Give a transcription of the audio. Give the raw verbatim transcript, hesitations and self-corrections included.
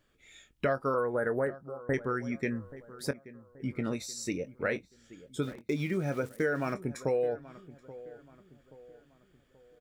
darker or lighter white paper, you can you can at least see it, right? So you do have a fair amount of control